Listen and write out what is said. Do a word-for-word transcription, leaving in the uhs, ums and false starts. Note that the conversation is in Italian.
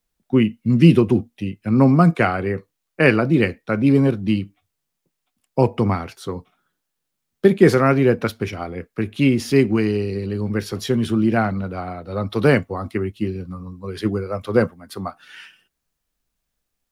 cui invito tutti a non mancare, è la diretta di venerdì otto marzo. Perché sarà una diretta speciale? Per chi segue le conversazioni sull'Iran da, da tanto tempo, anche per chi non, non le segue da tanto tempo, ma insomma